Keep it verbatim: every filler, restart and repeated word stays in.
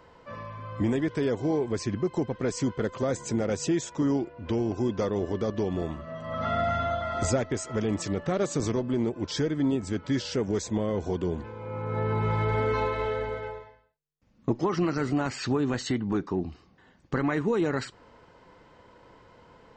Менавіта яго Васіль Быкаў папрасіў перакласці на расейскую «Доўгую дарогу дадому». Запіс Валентина Тараса зроблены ў чэрвені дзве тысячы восьмага году. У кожнага з нас свой Васіль Быкаў. Пра майго я рас...